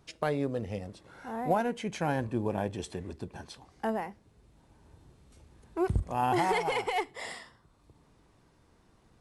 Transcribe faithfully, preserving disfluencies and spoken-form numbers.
by human hands. Right. Why don't you try and do what I just did with the pencil? Okay. Aha.